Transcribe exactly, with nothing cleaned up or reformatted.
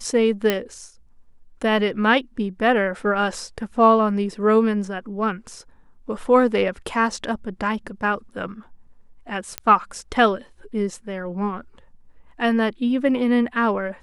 say this, that it might be better for us to fall on these Romans at once, before they have cast up a dike about them, as Fox telleth is their wont, and that even in an hour